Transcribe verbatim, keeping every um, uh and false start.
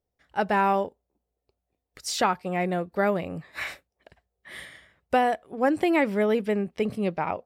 about, shocking, I know, growing. But one thing I've really been thinking about